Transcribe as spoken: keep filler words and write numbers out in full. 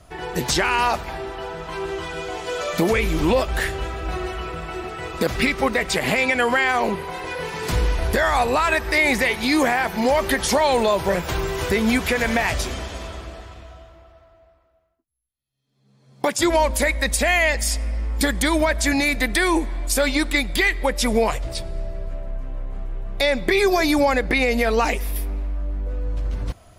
the job, the way you look, the people that you're hanging around. There are a lot of things that you have more control over than you can imagine. But you won't take the chance to do what you need to do so you can get what you want and be where you want to be in your life.